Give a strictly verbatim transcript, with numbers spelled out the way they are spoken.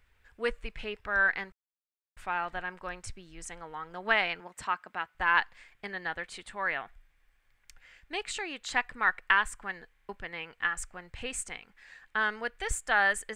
with the paper and file that I'm going to be using along the way, and we'll talk about that in another tutorial. Make sure you check mark Ask when opening, Ask when pasting. Um, what this does is